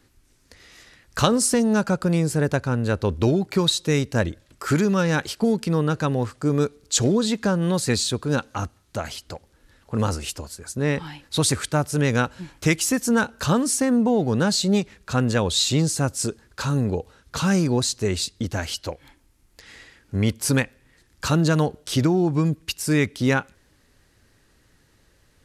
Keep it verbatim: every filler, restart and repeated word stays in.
感染が確認された患者と同居していたり、車や飛行機の中も含む長時間の接触があった人、これまず一つですね、はい、そして二つ目が、うん、適切な感染防護なしに患者を診察、看護、介護していた人。三つ目、患者の気道分泌液や